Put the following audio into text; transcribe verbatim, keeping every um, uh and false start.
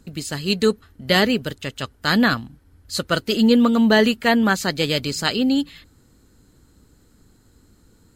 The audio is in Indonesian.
bisa hidup dari bercocok tanam. Seperti ingin mengembalikan masa jaya desa ini